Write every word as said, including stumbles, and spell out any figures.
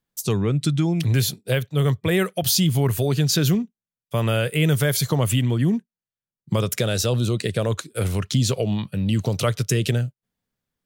run te doen. Dus hij heeft nog een player-optie voor volgend seizoen van uh, eenenvijftig komma vier miljoen. Maar dat kan hij zelf dus ook. Hij kan ook ervoor kiezen om een nieuw contract te tekenen.